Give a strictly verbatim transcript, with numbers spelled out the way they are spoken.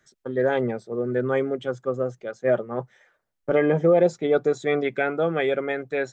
aledaños o donde no hay muchas cosas que hacer, ¿no? Pero en los lugares que yo te estoy indicando, mayormente